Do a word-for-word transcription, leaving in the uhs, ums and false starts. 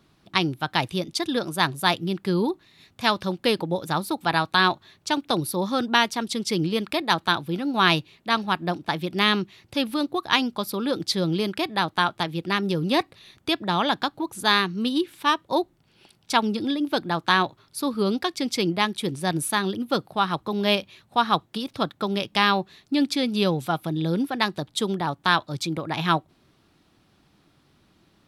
ảnh và cải thiện chất lượng giảng dạy nghiên cứu. Theo thống kê của Bộ Giáo dục và Đào tạo, trong tổng số hơn ba trăm chương trình liên kết đào tạo với nước ngoài đang hoạt động tại Việt Nam, thì Vương quốc Anh có số lượng trường liên kết đào tạo tại Việt Nam nhiều nhất, tiếp đó là các quốc gia Mỹ, Pháp, Úc. Trong những lĩnh vực đào tạo, xu hướng các chương trình đang chuyển dần sang lĩnh vực khoa học công nghệ, khoa học kỹ thuật công nghệ cao, nhưng chưa nhiều và phần lớn vẫn đang tập trung đào tạo ở trình độ đại học.